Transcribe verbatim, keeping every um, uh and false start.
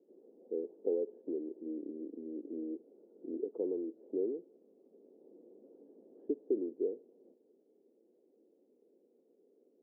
społecznym i, i, i, i, i ekonomicznym, wszyscy ludzie